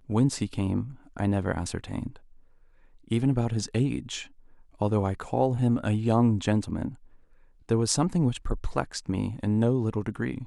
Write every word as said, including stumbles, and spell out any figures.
Whence he came, I never ascertained. Even about his age, although I call him a young gentleman, there was something which perplexed me in no little degree.